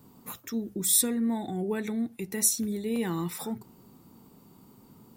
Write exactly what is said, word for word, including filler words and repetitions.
Tout ou seulement en wallon est assimilé à un franco.